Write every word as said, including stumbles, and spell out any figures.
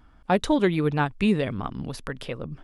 I told her you would not be there, Mum, whispered Caleb.